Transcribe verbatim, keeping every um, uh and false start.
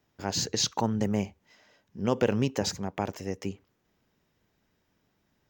Escóndeme, no permitas que me aparte de ti.